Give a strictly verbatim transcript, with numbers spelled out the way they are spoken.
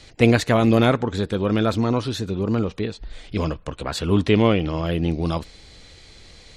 tengas que abandonar porque se te duermen las manos y se te duermen los pies. Y bueno, porque vas el último y no hay ninguna opción.